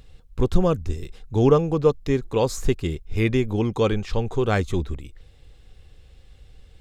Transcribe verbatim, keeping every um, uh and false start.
প্রথমার্ধে গৌরাঙ্গ দত্তের ক্রস থেকে হেডে গোল করেন শঙ্খ রায়চৌধুরী